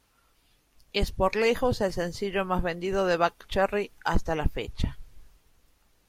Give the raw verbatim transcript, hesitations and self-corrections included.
Es por lejos el sencillo más vendido de Buckcherry hasta la fecha.